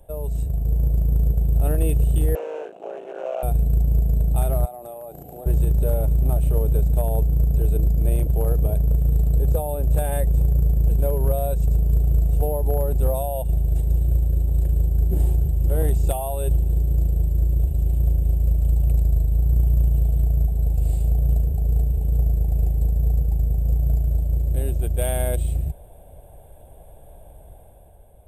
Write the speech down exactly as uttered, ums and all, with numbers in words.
Underneath here, where you're, uh, I don't, I don't know, what is it? Uh, I'm not sure what that's called. There's a name for it, but it's all intact. There's no rust. Floorboards are all very solid. There's the dash.